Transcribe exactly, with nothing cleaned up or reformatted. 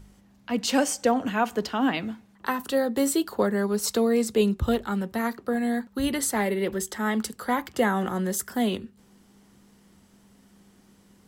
I just don't have the time. After a busy quarter with stories being put on the back burner, we decided it was time to crack down on this claim.